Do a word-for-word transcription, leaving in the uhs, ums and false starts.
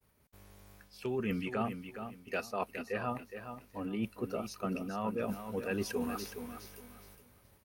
Suurim viga, mida saabki teha, on liikuda Skandinaavia mudeli suunas.